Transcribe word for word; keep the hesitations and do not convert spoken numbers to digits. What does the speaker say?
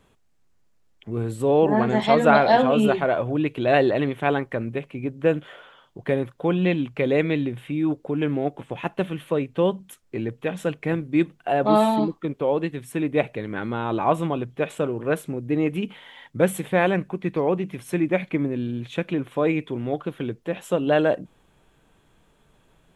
وهزار، لا وانا ده مش عاوز حلو أحرق- مش عاوز قوي. احرقهولك. لا الانمي فعلا كان ضحك جدا. وكانت كل الكلام اللي فيه وكل المواقف وحتى في الفايتات اللي بتحصل كان بيبقى، بصي اه. ممكن تقعدي تفصلي ضحك يعني مع مع العظمة اللي بتحصل والرسم والدنيا دي. بس فعلا كنت تقعدي تفصلي ضحك من الشكل الفايت والمواقف اللي بتحصل. لا لا.